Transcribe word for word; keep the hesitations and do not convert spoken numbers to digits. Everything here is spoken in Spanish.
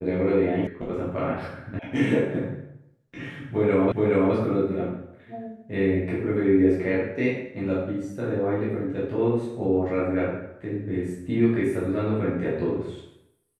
cerebro de ahí, cosa para... Bueno, bueno, vamos con otra. Eh, ¿qué preferirías, caerte en la pista de baile frente a todos o rasgarte el vestido que estás usando frente a todos?